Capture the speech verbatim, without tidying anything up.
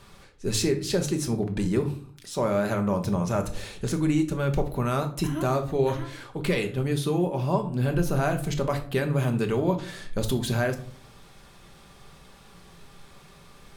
Det känns lite som att gå på bio, sa jag häromdagen till någon. Så att jag ska gå dit, ta med popcorna, titta på, okej, okay, de gör så, aha, nu händer så här, första backen, vad händer då? Jag stod så här.